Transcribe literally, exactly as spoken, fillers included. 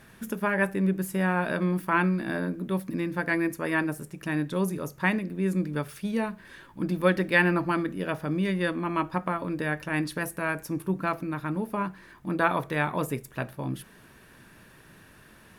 Der erste Fahrgast, den wir bisher ähm, fahren äh, durften in den vergangenen zwei Jahren, das ist die kleine Josie aus Peine gewesen. Die war vier und die wollte gerne nochmal mit ihrer Familie, Mama, Papa und der kleinen Schwester zum Flughafen nach Hannover und da auf der Aussichtsplattform.